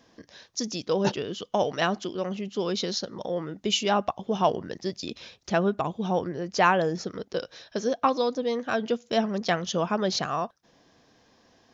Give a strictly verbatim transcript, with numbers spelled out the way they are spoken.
自己都会觉得说，哦，我们要主动去做一些什么，我们必须要保护好我们自己，才会保护好我们的家人什么的。可是澳洲这边他们就非常讲求，他们想要